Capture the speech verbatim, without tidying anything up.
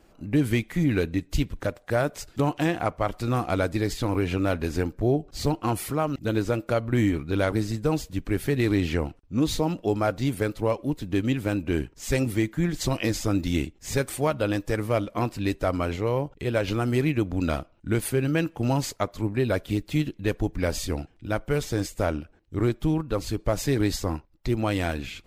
Deux véhicules de type quatre-quatre, dont un appartenant à la direction régionale des impôts, sont en flammes dans les encablures de la résidence du préfet des régions. Nous sommes au mardi vingt-trois août deux mille vingt-deux. Cinq véhicules sont incendiés, cette fois dans l'intervalle entre l'état-major et la gendarmerie de Bouna. Le phénomène commence à troubler la quiétude des populations. La peur s'installe. Retour dans ce passé récent. Témoignage.